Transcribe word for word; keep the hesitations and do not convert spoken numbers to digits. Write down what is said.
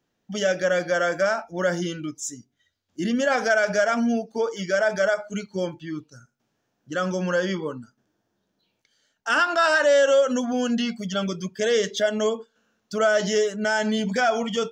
buyagaragaraga burahindutse irimo iragaragara nk'uko igaragara kuri computer ngira ngo murabibona ahangaha rero nubundi kugira ngo dukereye channel turaje nani bwa buryo